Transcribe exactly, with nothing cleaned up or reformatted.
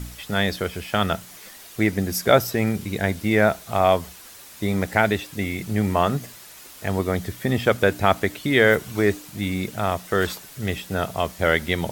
Shnayos Rosh Hashanah. We have been discussing the idea of being Mekadesh, the new month, and we're going to finish up that topic here with the uh, first Mishnah of Perek Gimel.